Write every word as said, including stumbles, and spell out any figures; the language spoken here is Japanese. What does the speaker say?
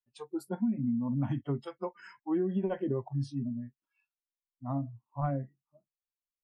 ちょっとした船に乗らないと、ちょっと泳ぎだけでは苦しいので、あはい。